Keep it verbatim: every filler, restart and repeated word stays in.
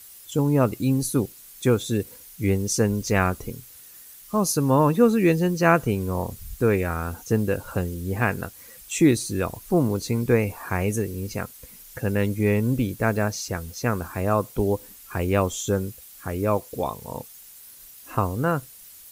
重要的因素就是原生家庭。哦，什么又是原生家庭哦？对啊，真的很遗憾啊。确实哦，父母亲对孩子的影响可能远比大家想象的还要多，还要深，还要广哦。好，那